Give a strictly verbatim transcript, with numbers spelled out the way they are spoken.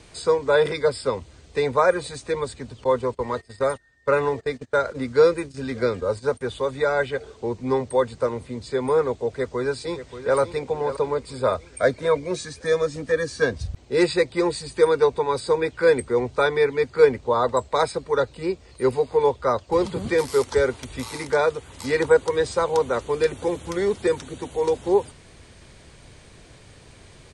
São da irrigação. Tem vários sistemas que tu pode automatizar para não ter que estar tá ligando e desligando. Às vezes a pessoa viaja ou não pode estar tá no fim de semana ou qualquer coisa assim, qualquer coisa ela assim, tem como ela... automatizar. Aí tem alguns sistemas interessantes. Esse aqui é um sistema de automação mecânico, é um timer mecânico. A água passa por aqui, eu vou colocar quanto uhum. tempo eu quero que fique ligado e ele vai começar a rodar. Quando ele concluir o tempo que tu colocou,